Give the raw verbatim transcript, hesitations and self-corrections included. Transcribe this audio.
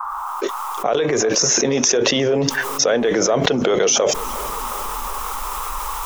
Alle Gesetzesinitiativen seien der gesamten Bürgerschaft